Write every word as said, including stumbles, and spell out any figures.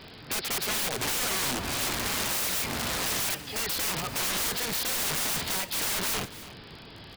That's what's wrong with it. Okay, so emergency,